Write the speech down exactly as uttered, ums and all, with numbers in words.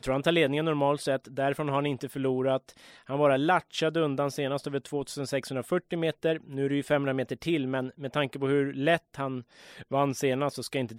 Jag tror han tar ledningen normalt sett. Därifrån har han inte förlorat. Han var latchad undan senast över tvåtusensexhundrafyrtio meter. Nu är det ju femhundra meter till, men med tanke på hur lätt han vann senast så ska inte